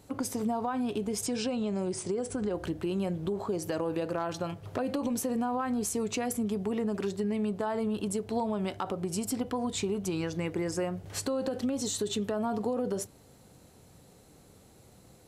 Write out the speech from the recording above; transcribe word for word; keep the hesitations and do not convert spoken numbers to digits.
Только соревнования и достижения, но и средства для укрепления духа и здоровья граждан. По итогам соревнований все участники были награждены медалями и дипломами, а победители получили денежные призы. Стоит отметить, что чемпионат города